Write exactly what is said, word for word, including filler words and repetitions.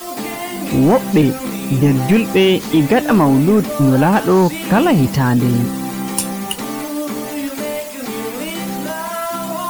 woɓɓe nder julɓe e gaɗa maulud nulaɗo kala hitande.